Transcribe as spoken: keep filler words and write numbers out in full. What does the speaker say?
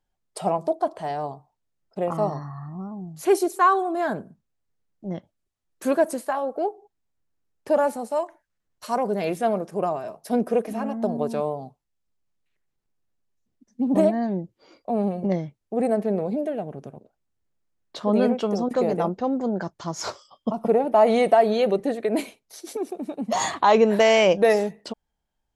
저랑 똑같아요. 그래서 아, 셋이 싸우면 네. 불같이 싸우고 돌아서서 바로 그냥 일상으로 돌아와요. 전 그렇게 살았던 음, 거죠. 근데 저는, 어, 네. 우리 남편이 너무 힘들다고 그러더라고요. 근데 저는 이럴 좀 때 어떻게 해야 성격이 돼요? 남편분 같아서. 아, 그래요? 나 이해, 나 이해 못 해주겠네. 아, 근데, 네.